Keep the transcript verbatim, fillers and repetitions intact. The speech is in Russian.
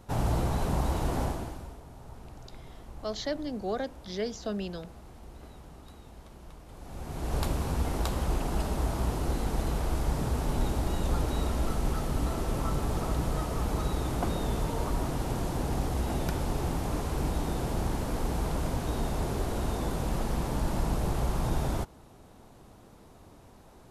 волшебный город джельсомино.